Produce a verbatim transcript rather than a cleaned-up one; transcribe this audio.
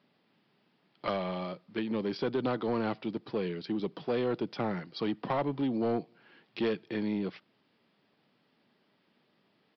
Uh, they, you know, they said they're not going after the players. He was a player at the time, so he probably won't get any of